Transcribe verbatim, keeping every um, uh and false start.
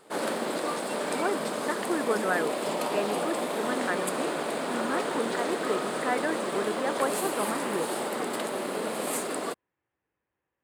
মই বিশ্বাস কৰিব নোৱাৰোঁ কেনেকৈ কিছুমান মানুহে ইমান সোনকালে ক্ৰেডিট কাৰ্ডৰ দিবলগীয়া পইচা জমা দিয়ে।